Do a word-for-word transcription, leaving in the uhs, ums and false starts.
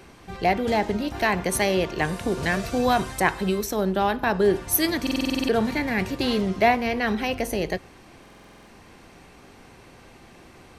และดูแลพื้นที่การเกษตรหลังถูกน้ำท่วมจากพายุโซนร้อนปลาบึกซึ่งอธิบดีกรมพัฒนาที่ดินได้แนะนำให้เกษตร